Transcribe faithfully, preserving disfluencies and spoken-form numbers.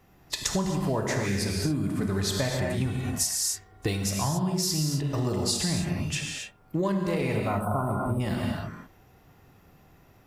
twenty-four trays of food for the respective units. Things always seemed a little strange. One day at about five p m